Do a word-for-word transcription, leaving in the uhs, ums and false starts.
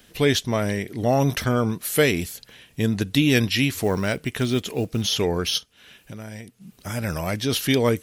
placed my long-term faith in the D N G format because it's open source. And I, I don't know, I just feel like